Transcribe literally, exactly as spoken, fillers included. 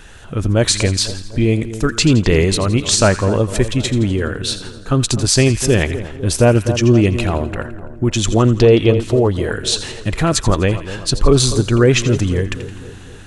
of the Mexicans being thirteen days on each cycle of fifty-two years comes to the same thing as that of the Julian calendar, which is one day in four years, and consequently supposes the duration of the year to